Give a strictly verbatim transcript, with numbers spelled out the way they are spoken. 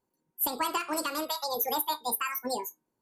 Se encuentra únicamente en el sureste de Estados Unidos.